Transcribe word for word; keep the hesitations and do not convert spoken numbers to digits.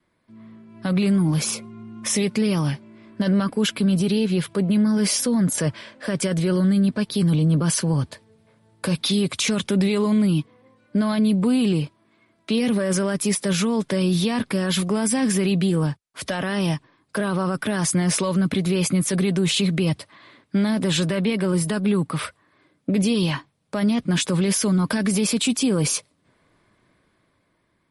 Оглянулась. Светлело. Над макушками деревьев поднималось солнце, хотя две луны не покинули небосвод. Какие к черту две луны? Но они были. Первая золотисто-желтая и яркая, аж в глазах зарябила. Вторая — кроваво-красная, словно предвестница грядущих бед. Надо же, добегалась до глюков. Где я? Понятно, что в лесу, но как здесь очутилась?